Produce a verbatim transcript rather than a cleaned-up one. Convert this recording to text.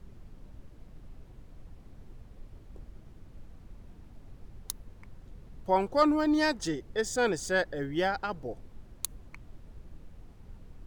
Pɔnkɔ no ani agye esiane sɛ awia abɔ.